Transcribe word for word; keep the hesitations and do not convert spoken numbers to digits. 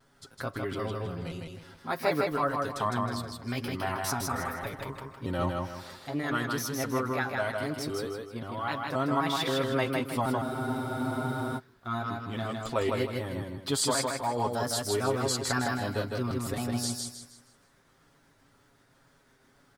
a couple years older than me. My favorite part at the time was making maps on graph paper, you know, and then I just never got back into it. You know, I've done my share of making fun of, um, you know, played it, and just like all of us, we always kind of end up doing things